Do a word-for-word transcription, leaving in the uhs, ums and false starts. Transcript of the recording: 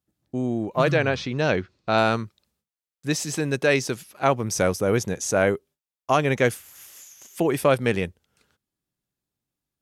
Ooh, I don't actually know. Um, this is in the days of album sales, though, isn't it? So I'm going to go forty-five million.